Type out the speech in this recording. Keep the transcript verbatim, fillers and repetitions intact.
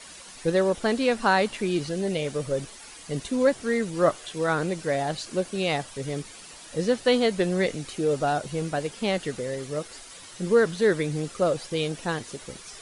for there were plenty of high trees in the neighborhood, and two or three rooks were on the grass looking after him, as if they had been written to about him by the Canterbury rooks, and were observing him closely in consequence.